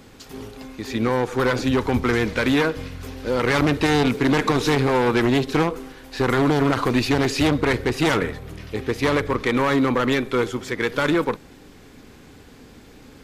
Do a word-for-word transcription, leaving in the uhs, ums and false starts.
Y si no fuera así, yo complementaría. Eh, realmente el primer Consejo de Ministros se reúne en unas condiciones siempre especiales. Especiales porque no hay nombramiento de subsecretario. Por